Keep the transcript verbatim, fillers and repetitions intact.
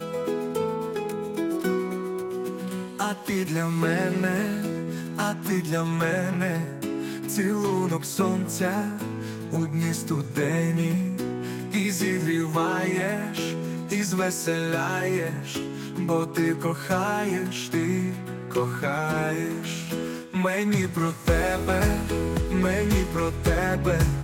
А ти для мене, а ти для мене цілунок сонця у дні студені. І зігріваєш, і звеселяєш, бо ти кохаєш, ти кохаєш. Мені про тебе, мені про тебе